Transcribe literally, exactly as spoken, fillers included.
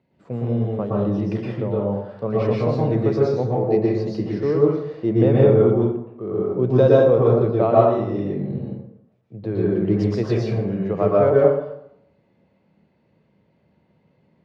font, enfin, ils les écrivent dans, dans les chansons, des fois c'est souvent pour dénoncer quelque chose, et même euh, au, euh, au-delà de, de parler des, de, de l'expression du rappeur,